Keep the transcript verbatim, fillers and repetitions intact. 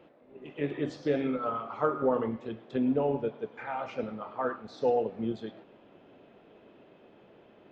it, it's been uh, heartwarming to, to know that the passion and the heart and soul of music